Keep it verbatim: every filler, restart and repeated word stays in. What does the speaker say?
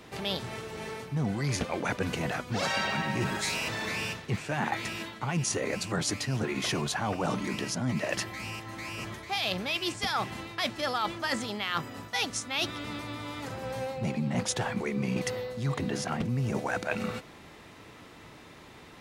Come here. No reason a weapon can't have more than one use. In fact, I'd say its versatility shows how well you designed it. Hey, maybe so. I feel all fuzzy now. Thanks, Snake. Maybe next time we meet, you can design me a weapon.